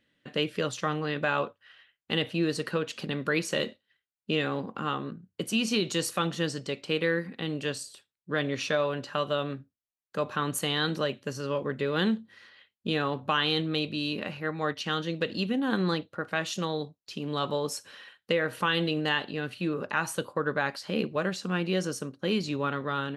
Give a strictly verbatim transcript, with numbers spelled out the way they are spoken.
that they feel strongly about. And if you as a coach can embrace it, you know, um, it's easy to just function as a dictator and just run your show and tell them, go pound sand, like this is what we're doing. You know, buy-in may be a hair more challenging, but even on like professional team levels, they are finding that, you know, if you ask the quarterbacks, hey, what are some ideas of some plays you want to run?